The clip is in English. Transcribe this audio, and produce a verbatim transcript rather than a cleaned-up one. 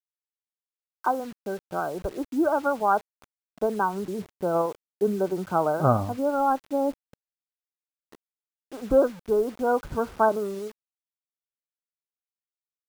I am so sorry, but if you ever watch the nineties show In Living Color, oh. have you ever watched this? Their gay jokes were funny.